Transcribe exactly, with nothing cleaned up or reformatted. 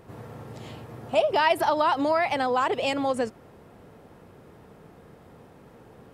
Hey guys, a lot more and a lot of animals as